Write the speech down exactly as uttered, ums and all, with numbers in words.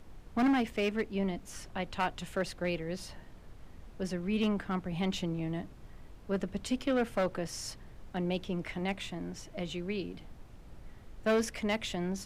One of my favorite units I taught to first graders was a reading comprehension unit with a particular focus on making connections as you read. Those connections